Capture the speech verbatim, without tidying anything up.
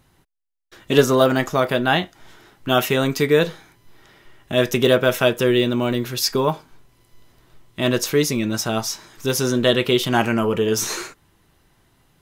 It is eleven o'clock at night. I'm not feeling too good. I have to get up at five thirty in the morning for school. And it's freezing in this house. If this isn't dedication, I don't know what it is.